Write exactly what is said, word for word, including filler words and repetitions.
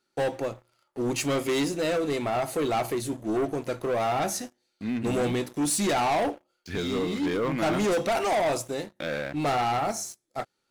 Copa, a última vez, né, o Neymar foi lá, fez o gol contra a Croácia, uhum. no momento crucial, resolveu, e né? caminhou para nós, né? É. Mas a